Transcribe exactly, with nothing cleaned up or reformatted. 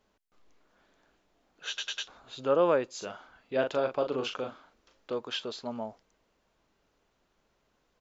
Здорово, Яйца. Я твоя подружка только что сломал.